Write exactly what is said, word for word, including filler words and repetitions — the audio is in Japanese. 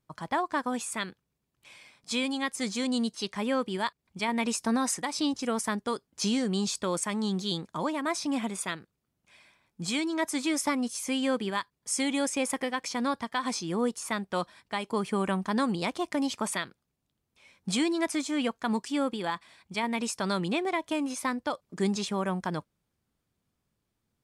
片岡剛さん。じゅうにがつじゅうににち火曜日は、ジャーナリストの須田慎一郎さんと自由民主党参議院議員青山茂春さん。じゅうにがつじゅうさんにち水曜日は、数量政策学者の高橋洋一さんと外交評論家の三宅邦彦さん。じゅうにがつじゅうよっか木曜日は、ジャーナリストの峯村健二さんと軍事評論家の